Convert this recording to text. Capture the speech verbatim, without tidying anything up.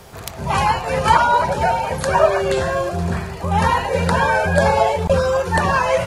Happy birthday to you. Happy birthday.